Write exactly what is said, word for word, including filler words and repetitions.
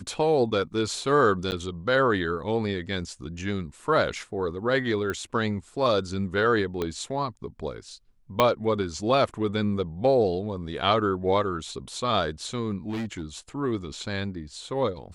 told that this served as a barrier only against the June fresh, for the regular spring floods invariably swamp the place. But what is left within the bowl when the outer waters subside soon leaches through the sandy soil.